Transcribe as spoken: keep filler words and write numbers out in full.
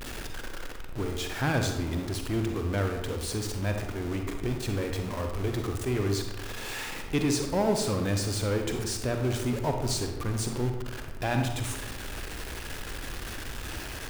which has the indisputable merit of systematically recapitulating our political theories, it is also necessary to establish the opposite principle and to